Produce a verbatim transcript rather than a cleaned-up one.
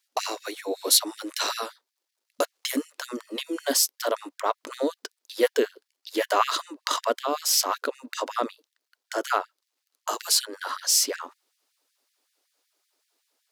आवयोः सम्बन्धः अत्यन्तं निम्नस्तरं प्राप्नोत् यत् यदाहं भवता साकं भवामि तदा अवसन्नः स्याम्।